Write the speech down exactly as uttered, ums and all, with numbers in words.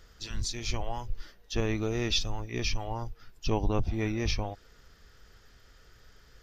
جنسی شما، جایگاه اجتماعی شما، جغرافیایی شما